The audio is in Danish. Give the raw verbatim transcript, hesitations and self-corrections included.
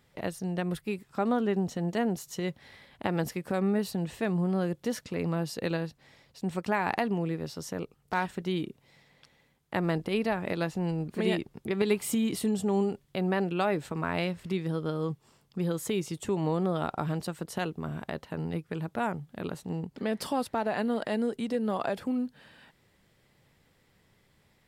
Altså, der er måske kommet lidt en tendens til, at man skal komme med sådan fem hundrede disclaimers, eller sådan forklare alt muligt ved sig selv, bare fordi, at man dater, eller sådan, fordi, jeg, jeg vil ikke sige, synes nogen, en mand løg for mig, fordi vi havde været, vi havde ses i to måneder, og han så fortalte mig, at han ikke ville have børn, eller sådan. Men jeg tror også bare, der er noget andet i det, når at hun,